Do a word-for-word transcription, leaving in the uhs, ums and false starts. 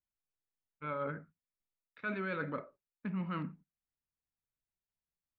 آه، خلي بالك بقى. المهم،